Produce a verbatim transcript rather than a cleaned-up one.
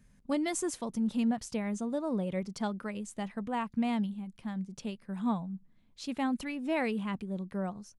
When Missus Fulton came upstairs a little later to tell Grace that her black mammy had come to take her home, she found three very happy little girls,